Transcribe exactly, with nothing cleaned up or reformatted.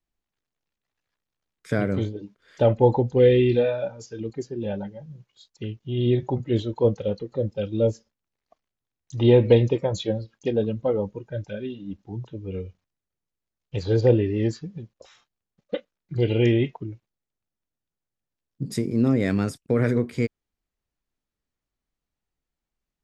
Y Claro. pues él tampoco puede ir a hacer lo que se le da la gana. Pues tiene que ir, cumplir su contrato, cantar las diez veinte canciones que le hayan pagado por cantar y, y punto. Pero eso de salir y irse es ridículo. Sí, y no, y además por algo que